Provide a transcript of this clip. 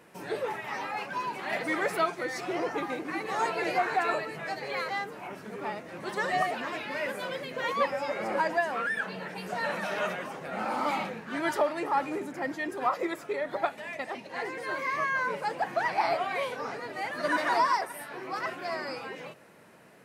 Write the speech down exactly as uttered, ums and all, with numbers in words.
We were so pushy. I know. Okay. What's really I will. We were totally hogging his attention, so while he was here, bro. The middle. Yes. Blackberry.